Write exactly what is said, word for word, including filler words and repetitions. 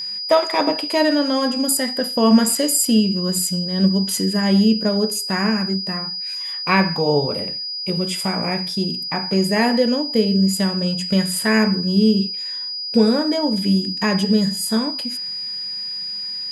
Então acaba que, querendo ou não, é de uma certa forma acessível, assim, né? Não vou precisar ir para outro estado e tal. Agora, eu vou te falar que, apesar de eu não ter inicialmente pensado em ir, quando eu vi a dimensão que